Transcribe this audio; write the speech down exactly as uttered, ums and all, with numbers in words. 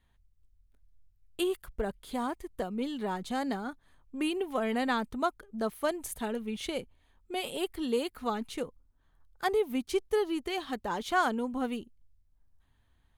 એક પ્રખ્યાત તમિલ રાજાના બિન વર્ણનાત્મક દફન સ્થળ વિશે મેં એક લેખ વાંચ્યો અને વિચિત્ર રીતે હતાશા અનુભવી.